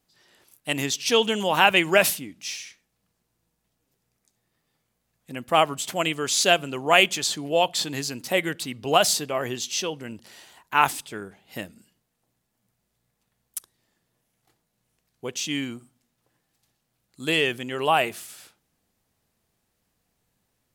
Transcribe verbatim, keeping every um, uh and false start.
and his children will have a refuge. And in Proverbs twenty, verse seven, the righteous who walks in his integrity, blessed are his children after him. What you live in your life